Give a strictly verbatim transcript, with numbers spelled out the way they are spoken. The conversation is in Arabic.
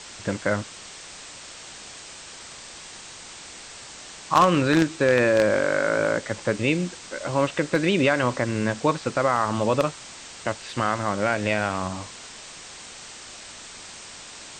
تنفعهم. اه نزلت، آه، كان تدريب. هو مش كان تدريب يعني، هو كان كورس تبع مبادرة، مش عارف تسمع عنها ولا لا، اللي هي